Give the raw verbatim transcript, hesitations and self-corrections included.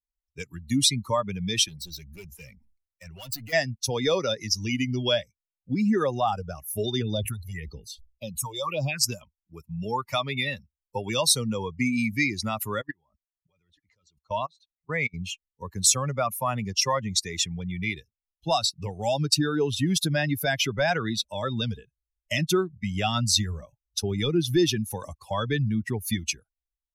that reducing carbon emissions is a good thing. And once again, Toyota is leading the way. We hear a lot about fully electric vehicles, and Toyota has them, with more coming in. But we also know a B E V is not for everyone, whether it's because of cost, range, or concern about finding a charging station when you need it. Plus, the raw materials used to manufacture batteries are limited. Enter Beyond Zero, Toyota's vision for a carbon-neutral future.